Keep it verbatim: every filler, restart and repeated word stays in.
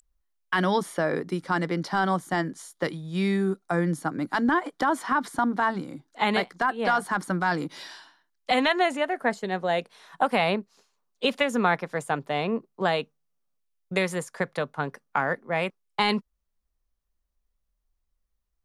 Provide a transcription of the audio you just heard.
And also the kind of internal sense that you own something. And that does have some value. And like it, that yeah. does have some value. And then there's the other question of like, okay, if there's a market for something, like there's this CryptoPunk art, right? And